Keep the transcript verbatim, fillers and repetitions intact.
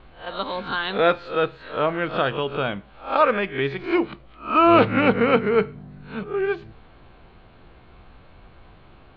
Uh, the whole time. That's that's. I'm gonna talk the whole time. How to make basic soup. Look at this.